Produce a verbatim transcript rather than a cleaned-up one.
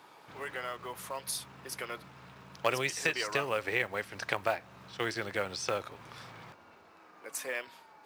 We're gonna go front. He's gonna... Why don't we sit still over here and wait for him to come back? So he's gonna go in a circle. Let's hit him.